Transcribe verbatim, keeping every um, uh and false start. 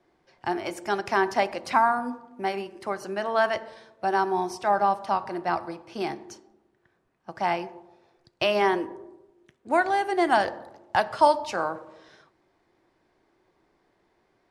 Um, it's going to kind of take a turn, maybe towards the middle of it, but I'm going to start off talking about repent, okay? And we're living in a, a culture